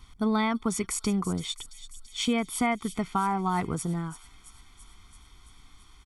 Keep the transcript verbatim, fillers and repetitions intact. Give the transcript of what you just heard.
The lamp was extinguished. She had said that the firelight was enough.